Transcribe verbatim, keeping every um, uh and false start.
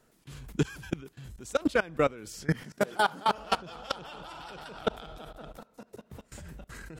the, the, the Sunshine Brothers.